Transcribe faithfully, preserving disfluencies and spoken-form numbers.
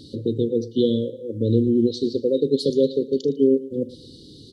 कहते थे फर्स्ट किया मैंने यूनिवर्सिटी से पढ़ा तो कुछ सब्जेक्ट्स होते थे जो